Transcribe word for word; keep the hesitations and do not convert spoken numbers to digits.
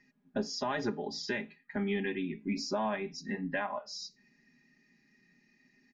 A sizable Sikh community resides in Dallas.